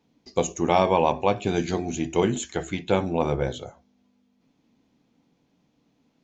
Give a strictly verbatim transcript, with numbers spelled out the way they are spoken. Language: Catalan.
Pasturava a la platja de joncs i tolls que fita amb la Devesa.